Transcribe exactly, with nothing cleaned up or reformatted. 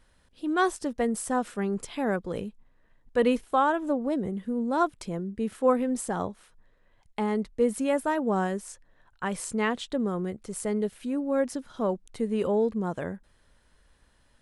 He must have been suffering terribly, but he thought of the women who loved him before himself, and, busy as I was, I snatched a moment to send a few words of hope to the old mother.